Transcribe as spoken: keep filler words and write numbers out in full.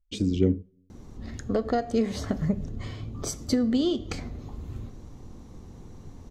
çizeceğim. Look at yourself. It's too big.